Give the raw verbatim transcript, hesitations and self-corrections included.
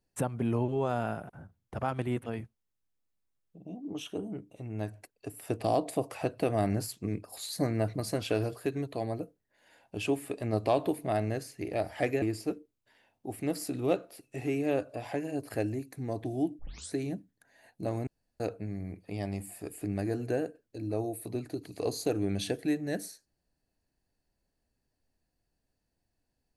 الذنب اللي هو، طب اعمل ايه طيب؟ المشكلة إنك في تعاطفك حتى مع الناس، خصوصا إنك مثلا شغال خدمة عملاء. أشوف إن التعاطف مع الناس هي حاجة كويسة، وفي نفس الوقت هي حاجة هتخليك مضغوط نفسيا. لو أنت م، يعني في في المجال ده لو فضلت تتأثر بمشاكل الناس.